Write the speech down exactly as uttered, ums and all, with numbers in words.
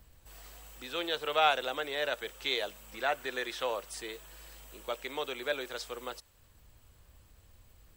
Bisogna trovare la maniera perché, al di là delle risorse, in qualche modo il livello di trasformazione